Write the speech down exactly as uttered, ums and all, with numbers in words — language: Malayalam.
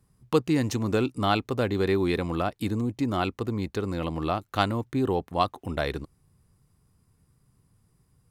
മുപ്പത്തിയഞ്ച് മുതൽ നാല്പത് അടി വരെ ഉയരമുള്ള ഇരുന്നൂറ്റി നാല്പത് മീറ്റർ നീളമുള്ള കനോപ്പി റോപ്പ് വാക്ക് ഉണ്ടായിരുന്നു.